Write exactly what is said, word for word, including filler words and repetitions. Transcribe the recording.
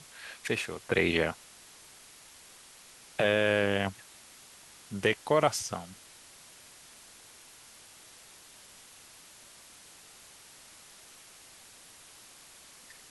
Fechou, três já. É, decoração.